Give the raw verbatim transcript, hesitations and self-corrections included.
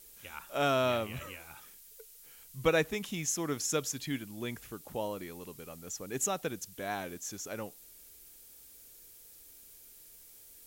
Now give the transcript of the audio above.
Yeah. Um, yeah, yeah, yeah. But I think he sort of substituted length for quality a little bit on this one. It's not that it's bad. It's just I don't.